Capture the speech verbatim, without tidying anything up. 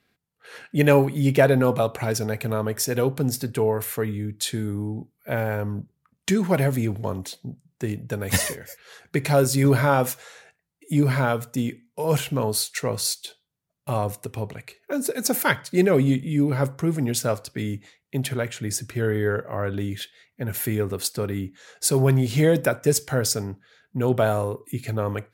You know, you get a Nobel Prize in economics, it opens the door for you to um, do whatever you want the, the next year, because you have you have the utmost trust of the public. It's, it's a fact. You know, you, you have proven yourself to be intellectually superior or elite in a field of study. So when you hear that this person, Nobel economic